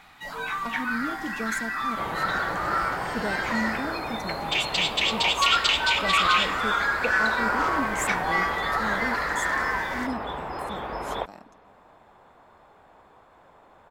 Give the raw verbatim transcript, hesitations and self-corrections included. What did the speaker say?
اهمیت جاست‌ها را که در عنوان کتاب است جاست‌هایی که به عقیده نویسنده تاریخ هستند نباید فراموش شوند.